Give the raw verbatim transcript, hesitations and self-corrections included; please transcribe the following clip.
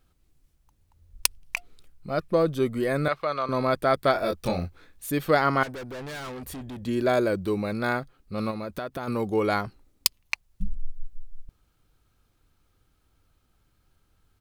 Makpɔ dzogui ene ƒe nɔnɔmetata etɔ̃ si ƒe amadede nye aŋutiɖiɖi la le dome na nɔnɔmetata nogo la.